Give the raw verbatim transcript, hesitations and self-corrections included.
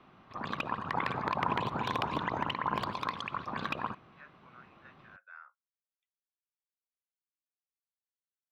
گناهی نکردم.